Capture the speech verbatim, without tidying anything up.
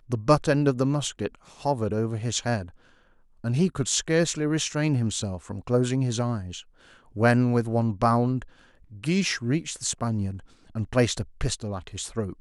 The butt end of the musket hovered over his head, and he could scarcely restrain himself from closing his eyes, when, with one bound, Guiche reached the Spaniard and placed a pistol at his throat.